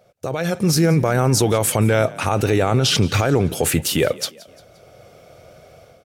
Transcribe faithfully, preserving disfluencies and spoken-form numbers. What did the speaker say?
Dabei hätten sie in Bayern sogar von der hadrianischen Teilung profitiert.